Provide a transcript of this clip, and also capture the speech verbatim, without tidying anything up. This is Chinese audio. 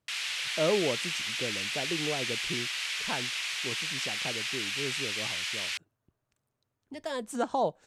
而我自己一个人在另外一个厅看我自己想看的电影，真的是有多好笑的。那当然之后